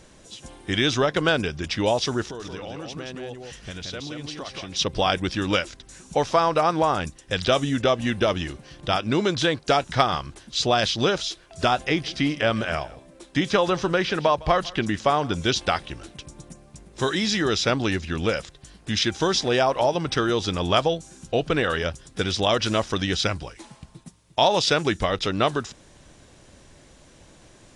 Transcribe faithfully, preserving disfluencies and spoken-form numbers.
It is recommended that you also refer to the owner's manual and assembly instructions supplied with your lift, or found online at w w w dot newmans inc dot com slash lifts dot h t m l. Detailed information about parts can be found in this document. For easier assembly of your lift, you should first lay out all the materials in a level, open area that is large enough for the assembly. All assembly parts are numbered